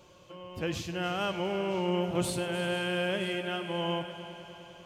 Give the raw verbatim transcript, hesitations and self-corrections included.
تشنم حسینم